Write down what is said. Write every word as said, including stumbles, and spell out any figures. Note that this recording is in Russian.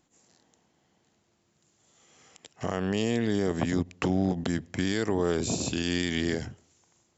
амелия в ютубе первая серия